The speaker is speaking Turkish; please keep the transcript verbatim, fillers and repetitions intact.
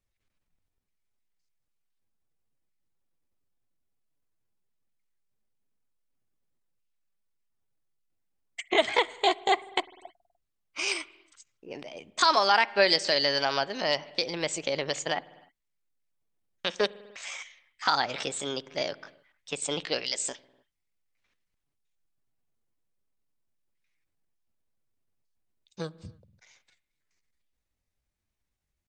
Tam olarak böyle söyledin ama değil mi? Kelimesi kelimesine. Hayır, kesinlikle yok. Kesinlikle öylesin. Hı.